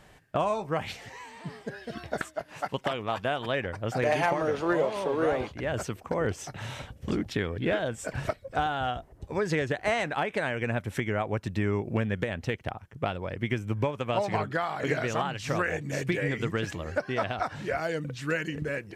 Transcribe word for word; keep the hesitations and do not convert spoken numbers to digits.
Oh, right. Yes. We'll talk about that later. I was like, the hammer is real, oh, for real. Right. Yes, of course. Blue Chew, yes. Uh, what was I going to say? And Ike and I are going to have to figure out what to do when they ban TikTok, by the way, because the both of us oh are going yes, to be a lot I'm of trouble. Speaking day. of the Rizzler. Yeah. Yeah, I am dreading that day.